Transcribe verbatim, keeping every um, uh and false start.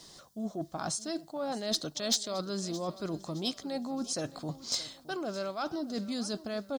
uhu pastve koja nešto češće odlazi u operu komik nego u crkvu. Vrlo je verovatno da je bio zaprepašten